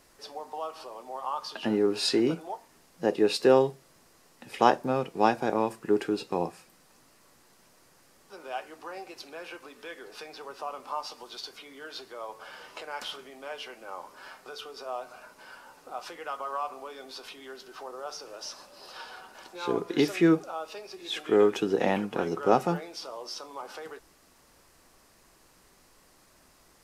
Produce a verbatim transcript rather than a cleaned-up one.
more blood flow and more oxygen. And you'll see that you're still in flight mode, Wi-Fi off, Bluetooth off. Than that, your brain gets measurably bigger. Things that were thought impossible just a few years ago can actually be measured now. This was uh, uh, figured out by Robin Williams a few years before the rest of us. Now, so if some, you, uh, you scroll to the end of the buffer, cells, some of my favorite